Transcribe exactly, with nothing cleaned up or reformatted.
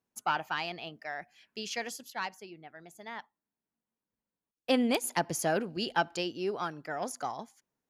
Spotify and Anchor. Be sure to subscribe so you never miss an ep. In this episode, we update you on girls golf,